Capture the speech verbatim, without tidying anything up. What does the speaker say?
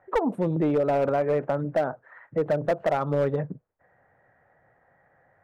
confundido, la verdad, que de tanta, de tanta tramoya.